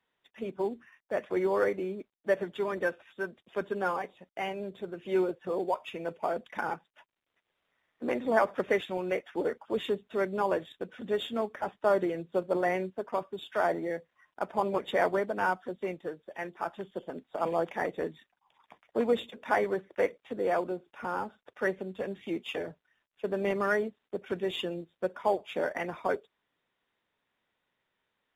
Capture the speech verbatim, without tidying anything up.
people that we already that have joined us for, for tonight, and to the viewers who are watching the podcast. The Mental Health Professional Network wishes to acknowledge the traditional custodians of the lands across Australia upon which our webinar presenters and participants are located. We wish to pay respect to the elders past, present and future for the memories, the traditions, the culture and hopes